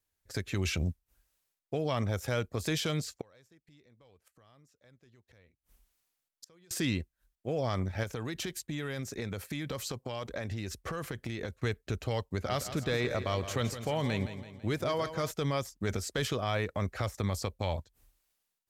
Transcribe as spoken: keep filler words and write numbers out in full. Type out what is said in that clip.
execution. Roland has held positions for S A P in both France and the U K. So you see, Roland has a rich experience in the field of support, and he is perfectly equipped to talk with, with us today, today about, about transforming, transforming with our customers with a special eye on customer support.